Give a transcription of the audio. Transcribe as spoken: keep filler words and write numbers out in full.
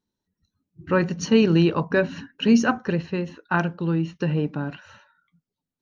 Roedd y teulu o Gyff Rhys ap Gruffydd, Arglwydd Deheubarth.